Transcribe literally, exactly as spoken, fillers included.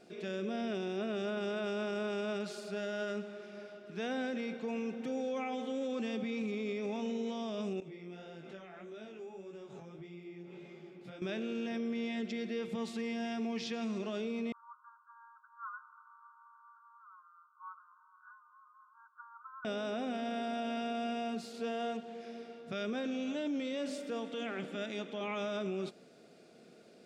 تماسا ذلكم توعظون به والله بما تعملون خبير فمن لم يجد فصيام شهرين فمن لم يستطع فإطعام